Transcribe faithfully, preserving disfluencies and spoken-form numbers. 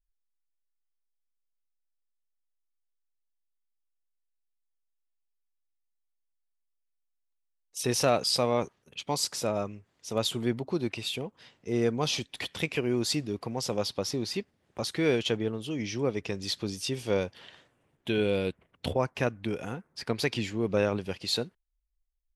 C'est ça, ça va, je pense que ça, ça va soulever beaucoup de questions. Et moi, je suis t- très curieux aussi de comment ça va se passer aussi, parce que euh, Xabi Alonso, il joue avec un dispositif euh, de euh, trois quatre deux un. C'est comme ça qu'il joue au Bayer Leverkusen.